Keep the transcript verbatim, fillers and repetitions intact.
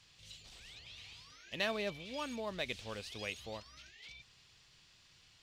And now we have one more Mega Tortoise to wait for.